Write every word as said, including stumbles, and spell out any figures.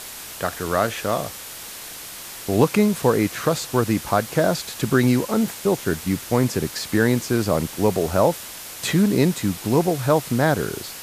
Doctor Raj Shah. Looking for a trustworthy podcast to bring you unfiltered viewpoints and experiences on global health? Tune into Global Health Matters,